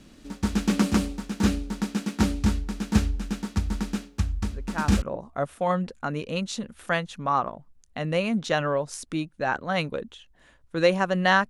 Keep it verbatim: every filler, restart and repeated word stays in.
The capital are formed on the ancient French model, and they in general speak that language, for they have a knack